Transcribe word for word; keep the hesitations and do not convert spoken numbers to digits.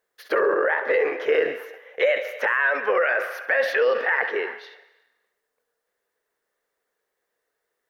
Strap in, kids. It's time for a special package.